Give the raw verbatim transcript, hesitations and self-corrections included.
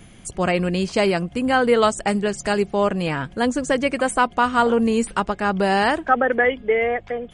Diaspora Indonesia yang tinggal di Los Angeles, California. Langsung saja kita sapa. Halo Nis, apa kabar? Kabar baik, Dek. Thank